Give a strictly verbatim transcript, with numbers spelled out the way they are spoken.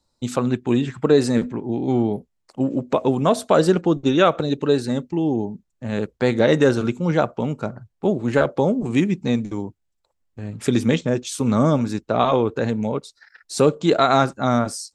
e falando de política, por exemplo, o, o, o, pa- o nosso país ele poderia aprender, por exemplo, é, pegar ideias ali com o Japão, cara. Pô, o Japão vive tendo, é, infelizmente, né, tsunamis e tal, terremotos, só que a- as,